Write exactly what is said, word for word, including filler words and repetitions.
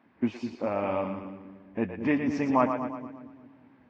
Just, um, it didn't seem like